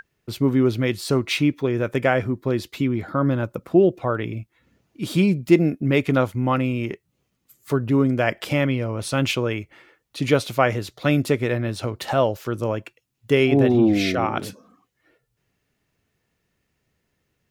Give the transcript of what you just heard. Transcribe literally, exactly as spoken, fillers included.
this movie was made so cheaply that the guy who plays Pee Wee Herman at the pool party, he didn't make enough money for doing that cameo essentially to justify his plane ticket and his hotel for the like day Ooh. that he shot.